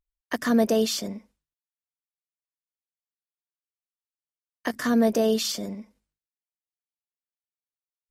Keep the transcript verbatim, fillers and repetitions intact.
accommodation, accommodation.